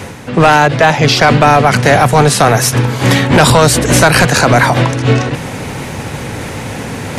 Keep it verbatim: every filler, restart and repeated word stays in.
و ده شب به وقت افغانستان است. نخست سرخط خبرها.